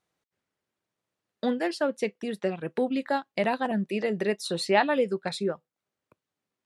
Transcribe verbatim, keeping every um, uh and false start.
Un dels objectius de la república era garantir el dret social a l'educació.